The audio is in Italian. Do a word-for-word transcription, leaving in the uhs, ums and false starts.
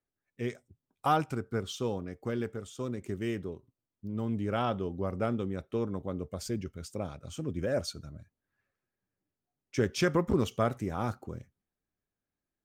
E altre persone, quelle persone che vedo non di rado guardandomi attorno quando passeggio per strada, sono diverse da me. Cioè c'è proprio uno spartiacque.